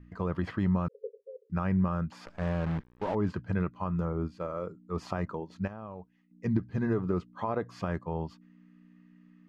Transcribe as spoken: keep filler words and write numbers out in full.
every three months, nine months, and we're always dependent upon those uh, those cycles. Now, independent of those product cycles,